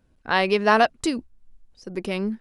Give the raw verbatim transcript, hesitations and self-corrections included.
"I give that up too," said the king.